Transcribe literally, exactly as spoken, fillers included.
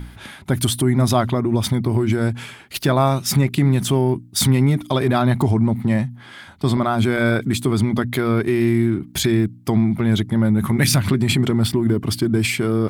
tak to stojí na základu vlastně toho, že chtěla s někým něco směnit, ale ideálně jako hodnotně. To znamená, že když to vezmu, tak i při tom úplně řekněme jako nejzákladnějším řemeslu, kde prostě jdeš